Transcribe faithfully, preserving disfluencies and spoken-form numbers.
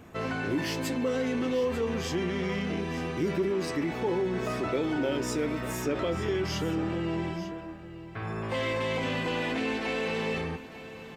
Лишь тьма и много лжи, и груз грехов был на сердце повешен.